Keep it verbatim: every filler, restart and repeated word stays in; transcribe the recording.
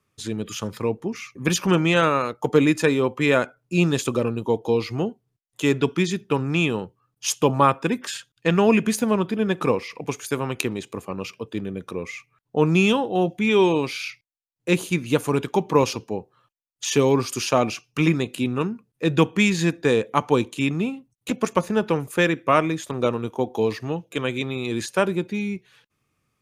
με τους ανθρώπους. Βρίσκουμε μια κοπελίτσα η οποία είναι στον κανονικό κόσμο και εντοπίζει τον Νίο στο Matrix, ενώ όλοι πίστευαν ότι είναι νεκρός, όπως πιστεύαμε και εμείς προφανώς ότι είναι νεκρός. Ο Νίο, ο οποίος έχει διαφορετικό πρόσωπο σε όλους τους άλλους πλην εκείνον, εντοπίζεται από εκείνη και προσπαθεί να τον φέρει πάλι στον κανονικό κόσμο και να γίνει restart, γιατί